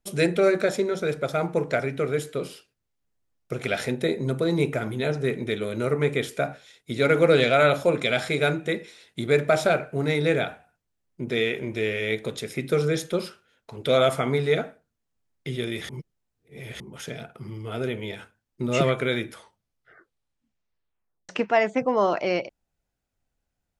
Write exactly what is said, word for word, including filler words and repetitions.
dentro del casino se desplazaban por carritos de estos, porque la gente no puede ni caminar de, de lo enorme que está. Y yo recuerdo llegar al hall, que era gigante, y ver pasar una hilera de, de cochecitos de estos con toda la familia, y yo dije, eh, o sea, madre mía, no daba crédito. Es que parece como, eh,